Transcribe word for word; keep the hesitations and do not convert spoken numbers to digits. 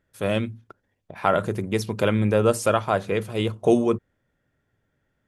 فاهم؟ حركة الجسم والكلام من ده، ده الصراحة شايفها هي قوة